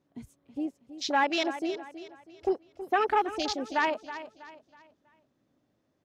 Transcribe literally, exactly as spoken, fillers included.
He's, should I be in a seat? Can, can someone call the station? Should I?